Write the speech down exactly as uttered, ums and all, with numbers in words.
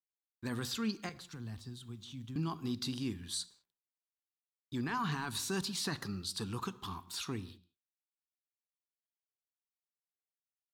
There are three extra letters which you do not need to use. You now have thirty seconds to look at part three.